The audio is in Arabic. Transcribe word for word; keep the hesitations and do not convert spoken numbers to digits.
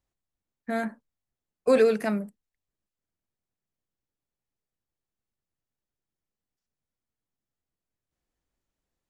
ها، قول قول كمل.